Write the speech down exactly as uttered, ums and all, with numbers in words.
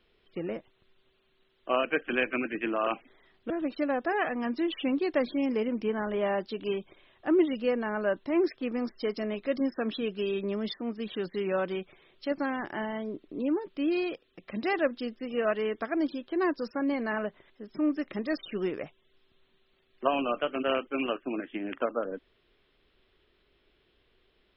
是嘞。哦，这是嘞，根本就是啦。那这些啦，他俺这选举的些来点地方了呀，这个America那了 Thanksgiving 节前呢，各地什么些个你们兄弟兄弟要的，加上呃你们的看着的这这个要的，大概那些其他做三年那了，兄弟看着学的呗。然后呢，他等到等了什么的些，找到了。